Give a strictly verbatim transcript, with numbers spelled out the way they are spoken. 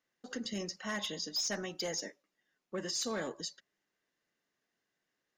It also contains patches of semi-desert, where the soil is